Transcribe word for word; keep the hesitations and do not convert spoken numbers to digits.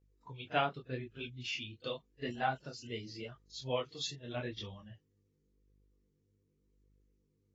comitato per il plebiscito dell'Alta Slesia svoltosi nella regione.